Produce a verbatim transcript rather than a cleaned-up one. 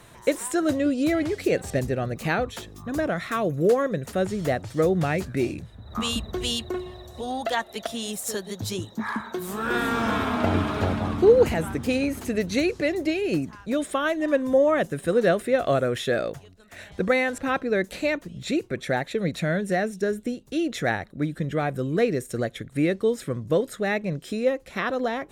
It's still a new year and you can't spend it on the couch, no matter how warm and fuzzy that throw might be. Beep, beep. Who got the keys to the Jeep? Who has the keys to the Jeep, indeed? You'll find them and more at the Philadelphia Auto Show. The brand's popular Camp Jeep attraction returns, as does the E-Track, where you can drive the latest electric vehicles from Volkswagen, Kia, Cadillac,